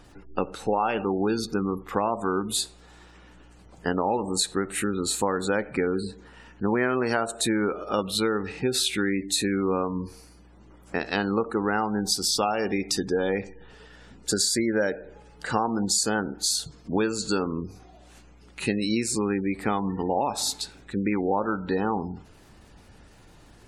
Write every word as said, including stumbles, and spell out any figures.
apply the wisdom of Proverbs and all of the scriptures as far as that goes. And we only have to observe history to um, and look around in society today to see that common sense, wisdom can easily become lost, can be watered down.